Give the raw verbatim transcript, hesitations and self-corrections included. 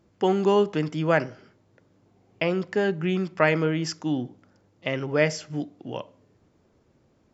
Punggol Twenty one Anchor Green Primary School and Westwood Walk